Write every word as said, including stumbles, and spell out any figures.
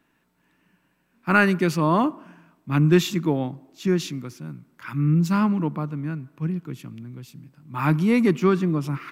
하나님께서 만드시고 지으신 것은 감사함으로 받으면 버릴 것이 없는 것입니다. 마귀에게 주어진 것은